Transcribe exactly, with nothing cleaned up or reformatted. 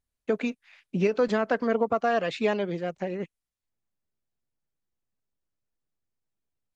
क्योंकि ये तो जहां तक मेरे को पता है रशिया ने भेजा था ये।